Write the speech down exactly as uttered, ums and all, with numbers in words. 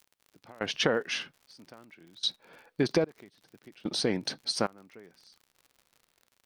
The parish church, Saint Andrew's, is dedicated to the patron saint San Andreas.